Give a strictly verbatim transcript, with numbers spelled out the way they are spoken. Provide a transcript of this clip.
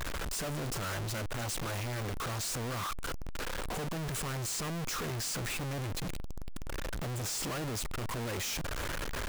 Several times I passed my hand across the rock, hoping to find some trace of humidity, of the slightest percolation.